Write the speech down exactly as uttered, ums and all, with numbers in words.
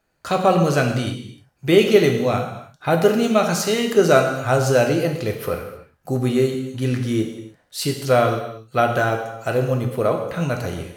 खाफाल मोजांदि बे गेलेमुआ हादोरनि माखासे गोजान हाजोआरि एनक्लेभफोर, गुबैयै गिलगित, चित्राल, लाद्दाख आरो मणिपुराव थांना थायो।